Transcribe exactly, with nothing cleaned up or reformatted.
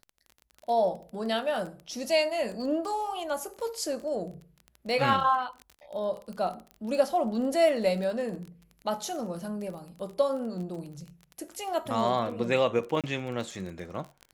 어, 뭐냐면 주제는 운동이나 스포츠고 응. 내가 어, 그러니까 우리가 서로 문제를 내면은 맞추는 거야, 상대방이. 어떤 운동인지. 특징 같은 거 아, 뭐 설명해. 내가 몇 번 질문할 수 있는데, 그럼?